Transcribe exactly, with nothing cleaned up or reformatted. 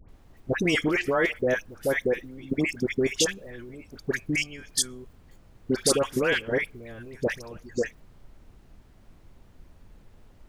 I think you put it right that the fact that we, we need to be patient and we need to continue to, to sort of learn, right? Yeah, new technologies like